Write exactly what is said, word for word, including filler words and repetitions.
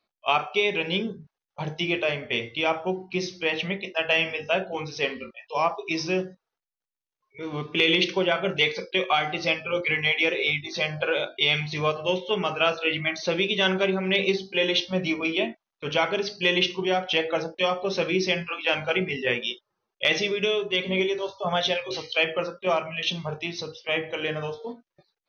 आपके रनिंग भर्ती के टाइम पे कि आपको किस बैच में कितना टाइम मिलता है कौन से सेंटर में, तो आप इस प्लेलिस्ट को जाकर देख सकते हो। RT centre, grenadier, AD centre, AMC हुआ। तो दोस्तों मद्रास रेजिमेंट सभी की जानकारी हमने इस प्लेलिस्ट में दी हुई है, तो जाकर इस प्लेलिस्ट को भी आप चेक कर सकते हो, आपको सभी सेंटरों की जानकारी मिल जाएगी। ऐसी वीडियो देखने के लिए दोस्तों हमारे चैनल को सब्सक्राइब कर सकते हो। आर्मी रिलेशन भर्ती सब्सक्राइब कर लेना दोस्तों।